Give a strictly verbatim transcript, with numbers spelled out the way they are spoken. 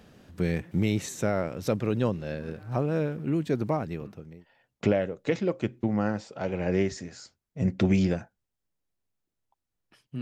miejsca zabronione, ale ludzie dbali o to. Claro, ¿qué es lo que tú más agradeces en tu vida?